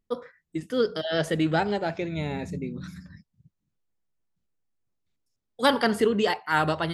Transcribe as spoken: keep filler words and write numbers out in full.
Itu eh, sedih banget akhirnya, sedih banget. Bukan bukan si Rudy, ah, bapaknya